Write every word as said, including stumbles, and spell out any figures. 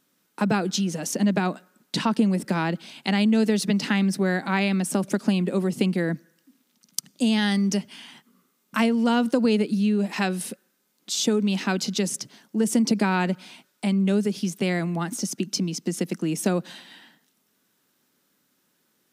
about Jesus and about talking with God. And I know there's been times where I am a self-proclaimed overthinker. And I love the way that you have showed me how to just listen to God and know that he's there and wants to speak to me specifically. So